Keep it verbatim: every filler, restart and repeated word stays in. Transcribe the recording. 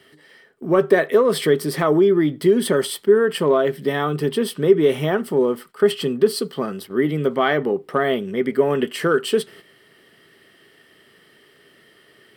what that illustrates is how we reduce our spiritual life down to just maybe a handful of Christian disciplines, reading the Bible, praying, maybe going to church, just